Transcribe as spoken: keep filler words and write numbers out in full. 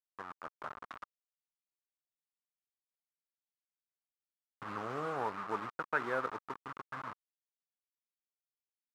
No, volviste a fallar otro punto menos.